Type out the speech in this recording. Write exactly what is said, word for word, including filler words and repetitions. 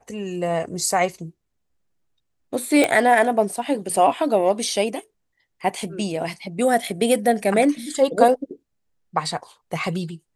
ال- مش ساعفني. بصي، انا انا بنصحك بصراحه جربي الشاي ده. مم. هتحبيه وهتحبيه وهتحبيه جدا انا كمان. بحب شاي بص، الكرك، بعشقه، ده حبيبي.